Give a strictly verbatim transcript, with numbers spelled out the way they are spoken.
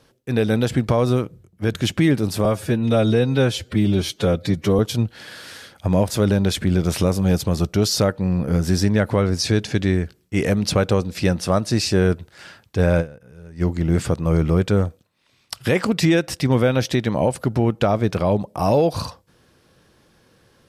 in der Länderspielpause wird gespielt und zwar finden da Länderspiele statt. Die Deutschen haben auch zwei Länderspiele, das lassen wir jetzt mal so durchsacken. Sie sind ja qualifiziert für die E M zwanzig vierundzwanzig. Der Jogi Löw hat neue Leute rekrutiert. Timo Werner steht im Aufgebot, David Raum auch.